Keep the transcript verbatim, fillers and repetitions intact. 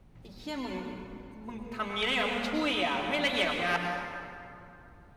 ไอ้เหี้ยมึงมึงทำงี้ได้ไงมึงช่วยอ่ะไม่ละเอียดกับงาน